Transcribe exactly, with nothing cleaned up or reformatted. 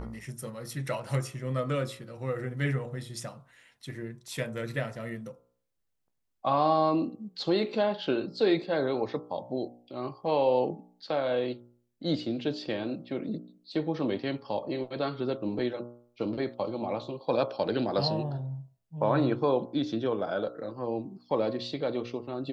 你是怎么去找到其中的乐趣的，或者说你为什么会去想就是选择这两项运动？啊，从一开始，最一开始我是跑步，然后在疫情之前就一几乎是每天跑，因为当时在准备让准备跑一个马拉松，后来跑了一个马拉松，哦跑完以哦后疫情就来了，然后后来就膝盖就受伤，就